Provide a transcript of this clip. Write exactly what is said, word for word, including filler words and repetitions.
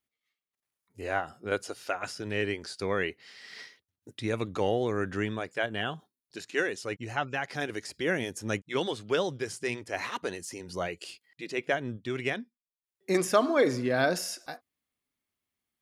Yeah, that's a fascinating story. Do you have a goal or a dream like that now? Just curious, like, you have that kind of experience and, like, you almost willed this thing to happen, it seems like. Do you take that and do it again? In some ways, yes. I